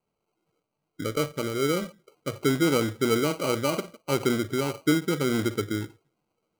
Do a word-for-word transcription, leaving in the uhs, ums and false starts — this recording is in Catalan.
d'aquesta manera es trigera el finalitat al verb al que indicarà els filtres a l'indicatius.